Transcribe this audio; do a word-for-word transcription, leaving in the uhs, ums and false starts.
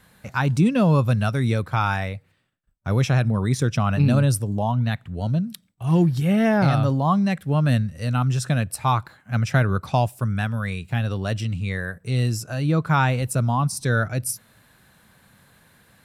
I do know of another yokai, I wish I had more research on it, mm. known as the long-necked woman. Oh, yeah. And the long-necked woman, and I'm just going to talk, I'm going to try to recall from memory kind of the legend here, is a yokai. It's a monster. It's